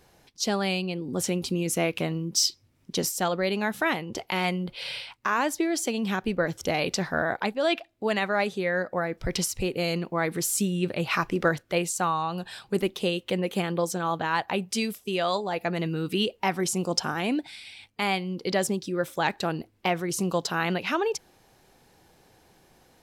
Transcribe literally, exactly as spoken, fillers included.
chilling and listening to music and just celebrating our friend. And as we were singing happy birthday to her, I feel like whenever I hear or I participate in or I receive a happy birthday song with a cake and the candles and all that, I do feel like I'm in a movie every single time. And it does make you reflect on every single time. Like how many times